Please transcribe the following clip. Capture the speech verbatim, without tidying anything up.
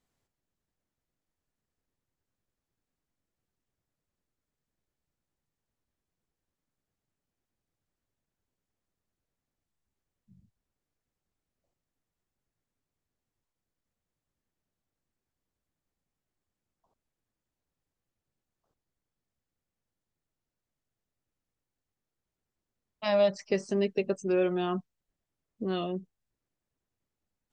Evet, kesinlikle katılıyorum ya. Evet.